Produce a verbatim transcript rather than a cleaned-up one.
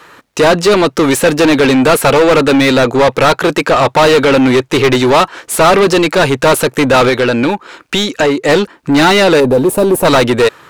ತ್ಯಾಜ್ಯ ಮತ್ತು ವಿಸರ್ಜನೆಗಳಿಂದ ಸರೋವರದ ಮೇಲಾಗುವ ಪ್ರಾಕೃತಿಕ ಅಪಾಯಗಳನ್ನು ಎತ್ತಿ ಹಿಡಿಯುವ ಸಾರ್ವಜನಿಕ ಹಿತಾಸಕ್ತಿ ದಾವೆಗಳನ್ನು ಪಿಐಎಲ್ ನ್ಯಾಯಾಲಯದಲ್ಲಿ ಸಲ್ಲಿಸಲಾಗಿದೆ.